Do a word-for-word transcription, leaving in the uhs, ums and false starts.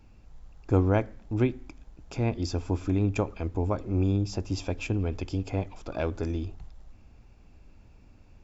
geriatric care is A fulfilling job and provides me satisfaction when taking care of the elderly